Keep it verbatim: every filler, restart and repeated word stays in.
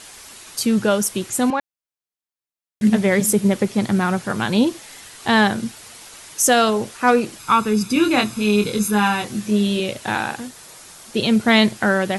to go speak somewhere, a very significant amount of her money. Um, so how authors do get paid is that the uh, the imprint or the